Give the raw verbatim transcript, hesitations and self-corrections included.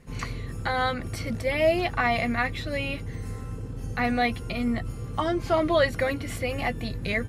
Um, today I am actually, I'm like in ensemble is going to sing at the air,